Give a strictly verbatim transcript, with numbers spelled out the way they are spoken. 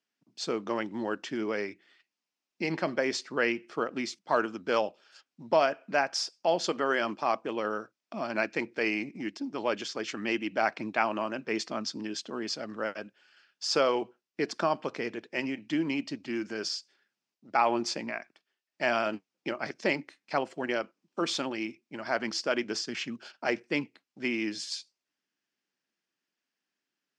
So going more to a income-based rate for at least part of the bill. But that's also very unpopular. Uh, and I think they, you, the legislature may be backing down on it based on some news stories I've read. So it's complicated, and you do need to do this balancing act. And, you know, I think California, personally, you know, having studied this issue, I think these